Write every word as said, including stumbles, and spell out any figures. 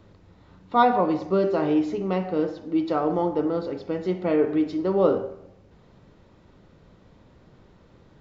five of its birds are hazing macaques which are among the most expensive parrot breeds in the world